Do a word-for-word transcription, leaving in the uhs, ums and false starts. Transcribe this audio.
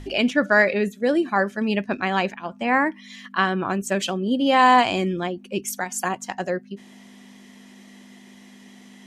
Introvert, it was really hard for me to put my life out there um, on social media and like express that to other people.